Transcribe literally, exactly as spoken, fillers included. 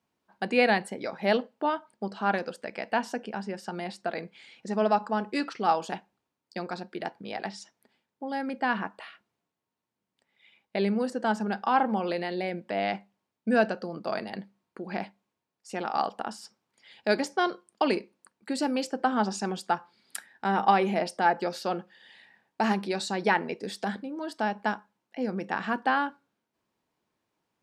Mä tiedän, että se ei ole helppoa, mutta harjoitus tekee tässäkin asiassa mestarin. Ja se voi olla vaikka vain yksi lause, jonka sä pidät mielessä. Mulla ei ole mitään hätää. Eli muistetaan semmoinen armollinen, lempeä, myötätuntoinen puhe siellä altaassa. Ja oikeastaan oli kyse mistä tahansa semmoista ää, aiheesta, että jos on vähänkin jossain jännitystä, niin muista, että ei ole mitään hätää.